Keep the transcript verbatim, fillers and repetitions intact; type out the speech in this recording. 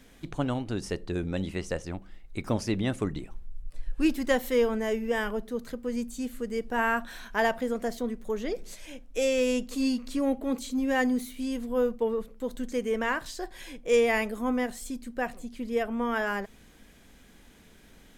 Prenante cette manifestation, et quand c'est bien, il faut le dire. Oui, tout à fait. On a eu un retour très positif au départ à la présentation du projet et qui, qui ont continué à nous suivre pour, pour toutes les démarches. Et un grand merci tout particulièrement à